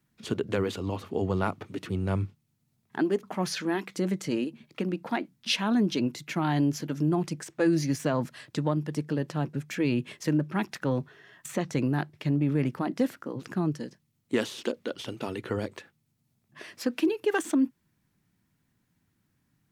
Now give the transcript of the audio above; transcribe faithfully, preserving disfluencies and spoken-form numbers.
so that there is a lot of overlap between them. And with cross-reactivity, it can be quite challenging to try and sort of not expose yourself to one particular type of tree. So in the practical setting, that can be really quite difficult, can't it? Yes, that, that's entirely correct. So can you give us some